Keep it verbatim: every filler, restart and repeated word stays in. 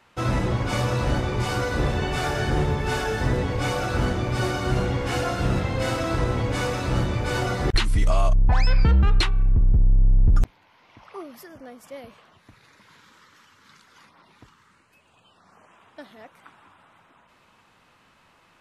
Goofy up. Oh, this is a nice day. The heck?